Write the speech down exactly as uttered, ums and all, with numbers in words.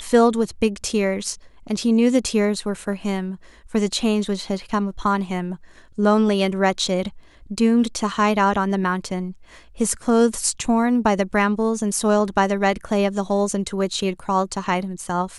filled with big tears, and he knew the tears were for him, for the change which had come upon him, lonely and wretched, doomed to hide out on the mountain, his clothes torn by the brambles and soiled by the red clay of the holes into which he had crawled to hide himself.